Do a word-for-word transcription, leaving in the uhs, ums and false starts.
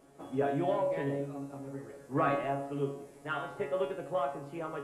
Yeah, you all can. Right, absolutely. Now let's take a look at the clock and see how much